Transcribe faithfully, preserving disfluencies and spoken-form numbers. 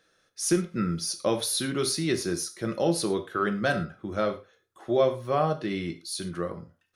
Symptoms of pseudocyesis can also occur in men who have Couvade syndrome.